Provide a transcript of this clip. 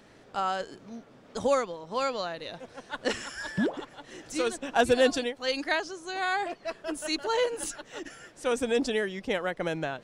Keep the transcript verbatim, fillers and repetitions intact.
Uh, horrible, horrible idea. So as, as an engineer, plane crashes there are and seaplanes. So as an engineer, you can't recommend that.